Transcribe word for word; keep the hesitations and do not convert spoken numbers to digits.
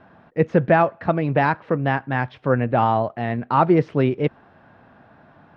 It's about coming back from that match for Nadal, and obviously if